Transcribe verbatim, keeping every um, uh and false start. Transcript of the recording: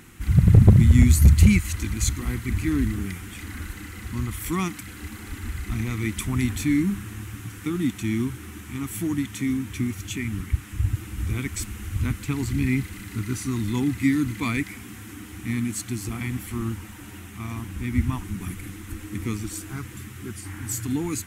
We use the teeth to describe the gearing range. On the front, I have a twenty-two, a thirty-two, and a forty-two tooth chainring. That, ex that tells me that this is a low geared bike and it's designed for uh, maybe mountain biking, because it's, it's, it's the lowest